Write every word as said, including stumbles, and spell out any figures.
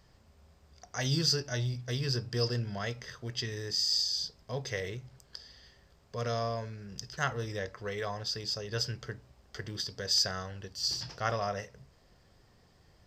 I use it. I, I use a built-in mic, which is okay, but um, it's not really that great, honestly. It's like it doesn't pr produce the best sound. It's got a lot of